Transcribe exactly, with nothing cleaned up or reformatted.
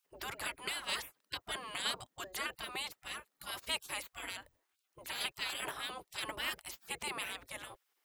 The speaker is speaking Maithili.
दुर्घटनावश अपन नव उज्जर कमीज पर काफी खसि पड़ल, जाहि कारण हम कानबाक स्थिति में आबि गेलहुँ।